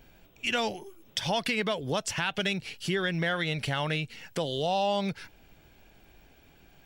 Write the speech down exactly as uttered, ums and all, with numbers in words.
you know, talking about what's happening here in Marion County, the long